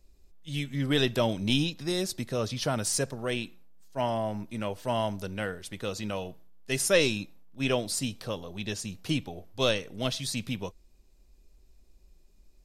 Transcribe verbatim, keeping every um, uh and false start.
you you really don't need this because you're trying to separate from, you know, from the nerds, because, you know, they say we don't see color, we just see people. But once you see people